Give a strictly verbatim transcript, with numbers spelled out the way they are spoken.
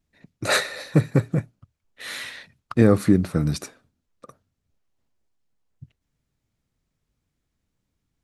Ja, auf jeden Fall nicht.